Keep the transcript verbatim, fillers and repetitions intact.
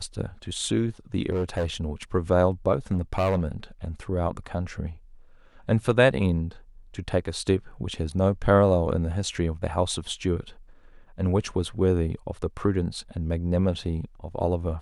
to soothe the irritation which prevailed both in the Parliament and throughout the country, and for that end to take a step which has no parallel in the history of the House of Stuart, and which was worthy of the prudence and magnanimity of Oliver.